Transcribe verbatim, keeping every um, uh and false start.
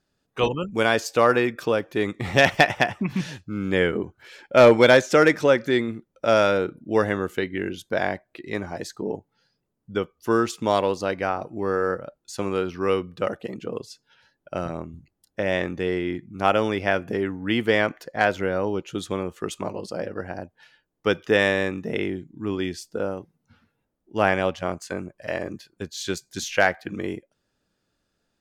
Gulliman? When I started collecting, no. Uh, when I started collecting uh, Warhammer figures back in high school, the first models I got were some of those Robe Dark Angels. Um, and they not only have they revamped Azrael, which was one of the first models I ever had, but then they released uh, Lionel Johnson, and it's just distracted me.